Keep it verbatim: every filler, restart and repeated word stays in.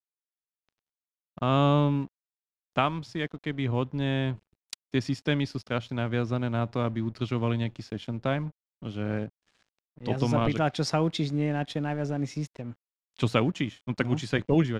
Um, tam si ako keby hodne, tie systémy sú strašne naviazané na to, aby udržovali nejaký session time, že Ja toto som sa máš... pýtal, čo sa učíš, nie na čo je naviazaný systém. Čo sa učíš? No tak No. učíš sa ich používať.